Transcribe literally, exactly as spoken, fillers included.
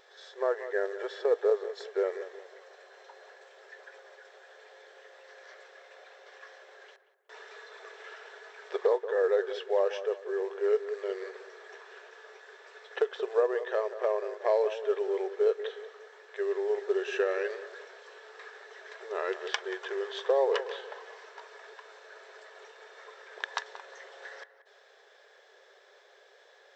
Snug again, just so it doesn't spin. The belt guard I just washed up real good and then took some rubbing compound and polished it a little bit, give it a little bit of shine. Now I just need to install it.